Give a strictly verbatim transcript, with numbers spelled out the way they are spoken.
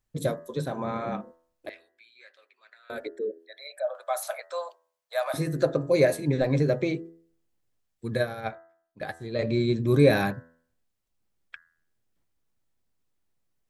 dicampurnya sama kayak ubi atau gimana gitu. Jadi kalau dipasak itu ya masih tetap tempoyak sih bilangnya sih, tapi udah nggak asli lagi durian.